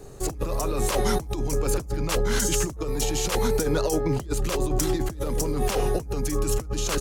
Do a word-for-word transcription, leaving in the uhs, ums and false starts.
Unter aller Sau und du Hund weiß ganz genau, ich flucher nicht, ich schau, deine Augen hier ist blau, so wie die Federn von dem V. Und dann sieht es für dich scheiße